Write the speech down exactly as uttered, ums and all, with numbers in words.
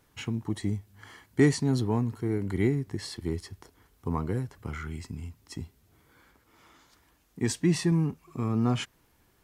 в нашем пути. Песня звонкая греет и светит, помогает по жизни идти. Из писем наш